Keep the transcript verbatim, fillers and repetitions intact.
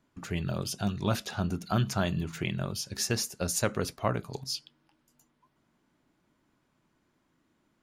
neutrinos and left-handed antineutrinos exist as separate particles.